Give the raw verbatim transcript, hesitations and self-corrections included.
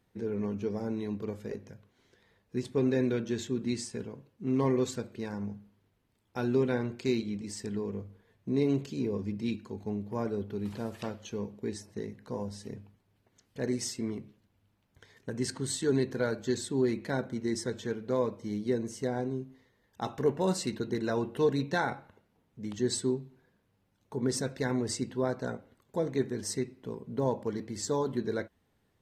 Erano Giovanni un profeta. Rispondendo a Gesù dissero: non lo sappiamo. Allora anch'egli disse loro: neanch'io vi dico con quale autorità faccio queste cose. Carissimi, la discussione tra Gesù e i capi dei sacerdoti e gli anziani a proposito dell'autorità di Gesù, come sappiamo, è situata qualche versetto dopo l'episodio della